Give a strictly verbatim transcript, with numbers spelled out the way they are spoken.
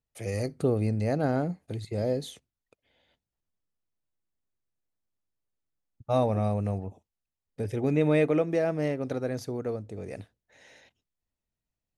Perfecto, bien Diana, ¿eh? Felicidades. No, bueno, bueno, po. Pero si algún día me voy a Colombia, me contrataré en seguro contigo, Diana.